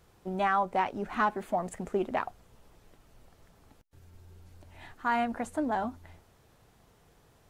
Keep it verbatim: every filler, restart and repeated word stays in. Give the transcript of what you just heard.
now that you have your forms completed out. Hi, I'm Kristen Lowe.